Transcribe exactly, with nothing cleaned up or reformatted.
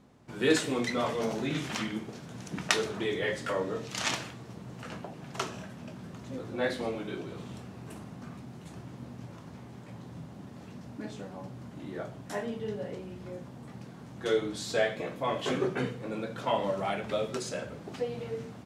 This one's not going to leave you with a big exposure. But the next one we do will. Mister Hall. Yeah. How do you do the E here? Go second function and then the comma right above the seven. So you do